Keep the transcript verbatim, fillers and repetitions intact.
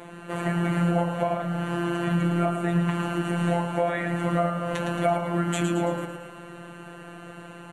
Can we can walk by and do nothing? We can walk by and put our dollar into a